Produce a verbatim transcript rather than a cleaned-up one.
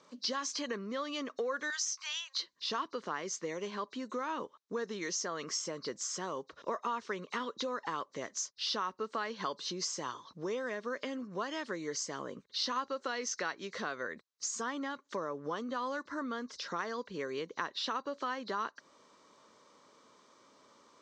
Just hit a million orders stage? Shopify's there to help you grow. Whether you're selling scented soap or offering outdoor outfits, Shopify helps you sell. Wherever and whatever you're selling, Shopify's got you covered. Sign up for a one dollar per month trial period at Shopify dot com.